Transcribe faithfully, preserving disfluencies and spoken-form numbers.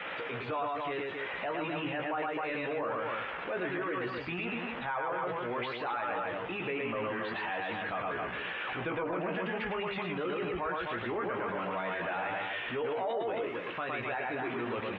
exhaust kits, L E D headlights, and more. Whether you're into speed, power, or style, eBay Motors has you covered. With over one hundred twenty-two million parts for your number one ride or die, you'll always find exactly what you're looking